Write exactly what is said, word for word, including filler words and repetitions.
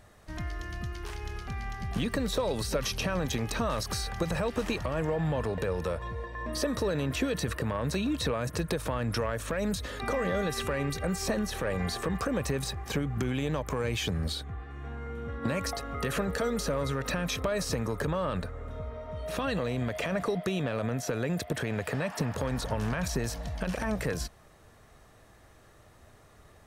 You can solve such challenging tasks with the help of the I ROM Model Builder. Simple and intuitive commands are utilized to define drive frames, Coriolis frames and sense frames from primitives through Boolean operations. Next, different comb cells are attached by a single command. Finally, mechanical beam elements are linked between the connecting points on masses and anchors.